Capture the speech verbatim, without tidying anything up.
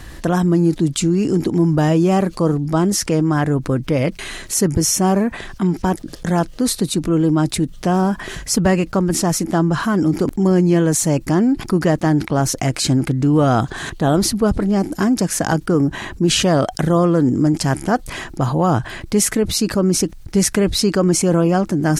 telah menyetujui untuk membayar korban skema Robodebt sebesar empat ratus tujuh puluh lima juta sebagai kompensasi tambahan untuk menyelesaikan gugatan class action kedua. Dalam sebuah pernyataan, Jaksa Agung Michelle Rowland mencatat bahwa deskripsi komisi deskripsi Komisi Royal tentang